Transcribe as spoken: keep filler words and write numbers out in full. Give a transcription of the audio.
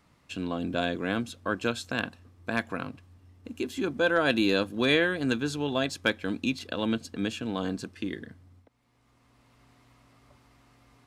line diagrams are just that, background. It gives you a better idea of where in the visible light spectrum each element's emission lines appear.